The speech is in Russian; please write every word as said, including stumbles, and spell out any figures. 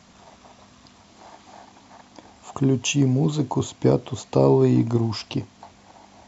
включи музыку спят усталые игрушки